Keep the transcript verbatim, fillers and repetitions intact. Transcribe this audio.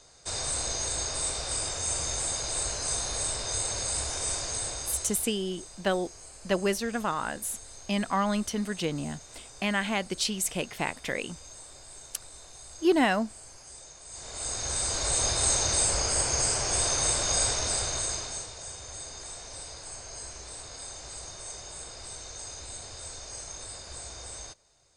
to see the the Wizard of Oz in Arlington, Virginia, and I had the Cheesecake Factory. You know,